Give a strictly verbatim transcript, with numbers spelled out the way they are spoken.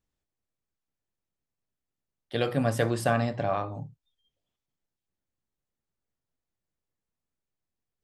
¿Qué es lo que más te ha gustado en ese trabajo?